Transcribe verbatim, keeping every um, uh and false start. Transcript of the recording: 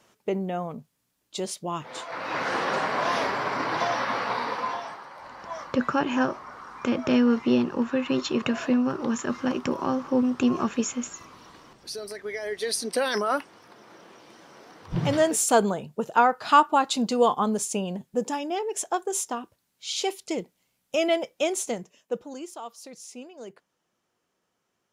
been known. Just watch. The court held that there would be an overreach if the framework was applied to all home team officers. Sounds like we got here just in time, huh? And then suddenly, with our cop-watching duo on the scene, the dynamics of the stop shifted. In an instant, the police officer seemingly